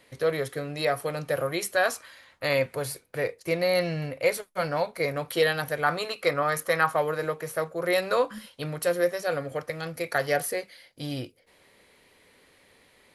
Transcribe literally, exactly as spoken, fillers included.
que un día fueron terroristas, eh, pues pre- tienen eso, ¿no? Que no quieran hacer la mili, que no estén a favor de lo que está ocurriendo y muchas veces a lo mejor tengan que callarse y